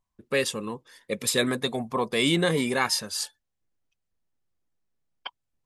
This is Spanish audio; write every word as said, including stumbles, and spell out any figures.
peso, ¿no? Especialmente con proteínas y grasas.